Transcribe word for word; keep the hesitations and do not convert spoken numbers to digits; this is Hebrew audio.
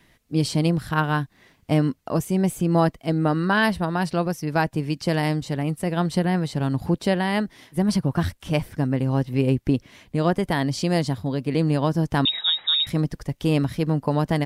ישנים חרה, הם עושים משימות, הם ממש ממש לא בסביבה הטבעית שלהם, של האינסטגרם שלהם ושל הנוחות שלהם. זה מה שכל כך כיף גם בלראות וי איי פי. לראות את האנשים האלה שאנחנו רגילים לראות אותם הכי מתוקתקים, הכי במקומות